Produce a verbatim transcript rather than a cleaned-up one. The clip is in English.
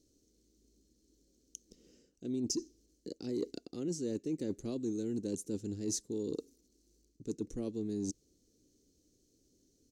I mean, t- I honestly, I think I probably learned that stuff in high school, but the problem is